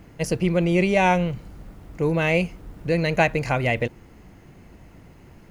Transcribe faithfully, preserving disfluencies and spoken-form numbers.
ในสือพิมพ์วันนี้หรือยังรู้ไหมเรื่องนั้นกลายเป็นข่าวใหญ่ไป